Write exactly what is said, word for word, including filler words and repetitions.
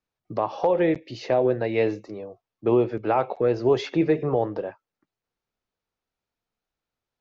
"Bachory pisiały na jezdnię, były wyblakłe, złośliwe i mądre."